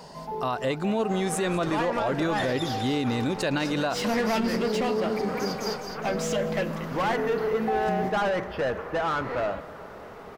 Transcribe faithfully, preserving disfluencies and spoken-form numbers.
ಆ ಎಗ್ಮೋರ್ ಮ್ಯೂಸಿಯಂ ಅಲ್ಲಿರೋ audio guide ಏನೇನು ಚೆನ್ನಾಗಿಲ್ಲ. I'm so tempted. Write this in the direct chat, the answer.